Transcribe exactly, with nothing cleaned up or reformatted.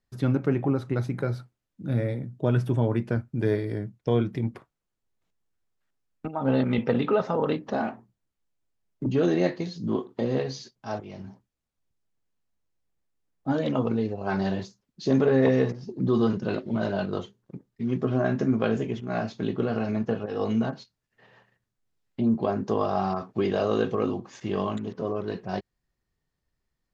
cuestión de películas clásicas, eh, ¿cuál es tu favorita de todo el tiempo? A ver, mi película favorita, yo diría que es, Du- es Alien. Alien o Blade Runner. es- Siempre es- dudo entre una de las dos. A mí personalmente me parece que es una de las películas realmente redondas en cuanto a cuidado de producción, de todos los detalles.